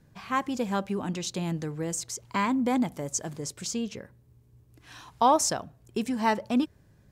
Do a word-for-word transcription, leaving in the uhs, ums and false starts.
Happy to help you understand the risks and benefits of this procedure. Also, if you have any